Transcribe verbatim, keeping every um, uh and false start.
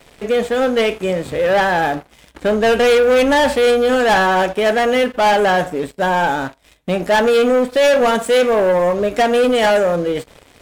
que son de quién serán. Son del rey buena señora, que ahora en el palacio está. En camino usted, guancebo, me camine a donde está.